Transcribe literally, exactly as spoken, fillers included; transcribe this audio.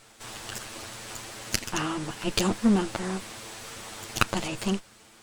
Um, I don't remember, but I think